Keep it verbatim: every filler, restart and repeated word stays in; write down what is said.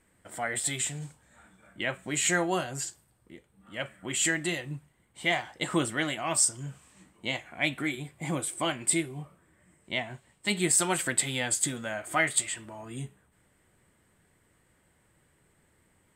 A fire station? Yep, we sure was. Yep, we sure did. Yeah, it was really awesome. Yeah, I agree. It was fun, too. Yeah, thank you so much for taking us to the fire station, Baldi.